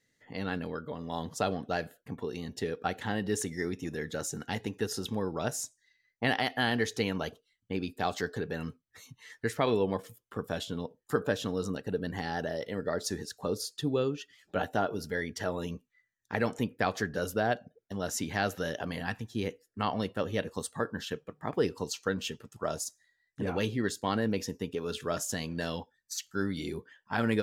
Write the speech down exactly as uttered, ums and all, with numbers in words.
and I know we're going long, so I won't dive completely into it. I kind of disagree with you there, Justin. I think this is more Russ. And I, I understand, like, maybe Foucher could have been, there's probably a little more professional professionalism that could have been had uh, in regards to his quotes to Woj, but I thought it was very telling. I don't think Foucher does that unless he has the, I mean, I think he not only felt he had a close partnership, but probably a close friendship with Russ. And yeah. the way he responded makes me think it was Russ saying, no, screw you. I'm going to